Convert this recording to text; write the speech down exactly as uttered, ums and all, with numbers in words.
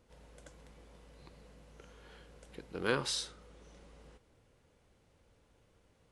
Get the mouse.